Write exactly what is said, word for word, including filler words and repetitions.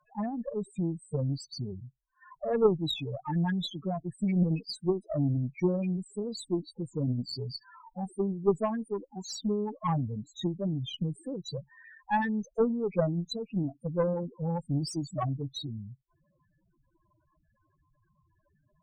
and a few friends too. Earlier this year, I managed to grab a few minutes with Amy during the first week's performances of the revival of Small Islands to the National Theatre, and Amy again taking up the role of Missus Ryder too.